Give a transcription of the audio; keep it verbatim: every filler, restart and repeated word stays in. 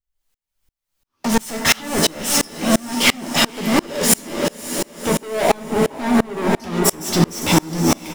As a psychologist, I can't help but notice that there are profound responses to this pandemic.